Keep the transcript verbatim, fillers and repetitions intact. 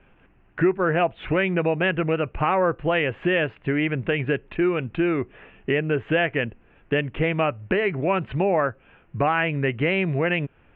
Cooper helped swing the momentum with a power play assist to even things at two and two in the second. Then came up big once more, buying the game-winning